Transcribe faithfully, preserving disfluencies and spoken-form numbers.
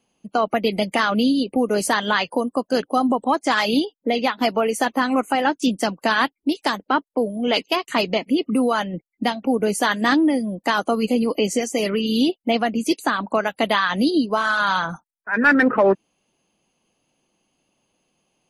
ต่อประเด็นดังกล่าวนี้ผู้โดยสารหลายคนก็เกิดความบ่พอใจและอยากให้บริษัททางรถไฟลาวจีนจำกัดมีการปรับปรุงและแก้ไขแบบรีบด่วนดังผู้โดยสารนางหนึ่งกล่าวต่อวิทยุเอเชียเสรีในวันที่สิบสามกรกฎาคมนี้ว่าอันนั้นมันเขา